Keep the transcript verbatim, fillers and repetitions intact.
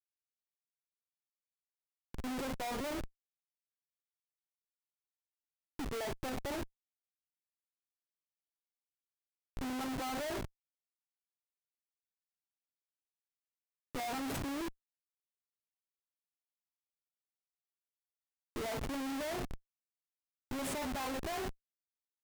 Finger powder, black pepper, cinnamon powder, carom seed, white vinegar, ये सब डालकर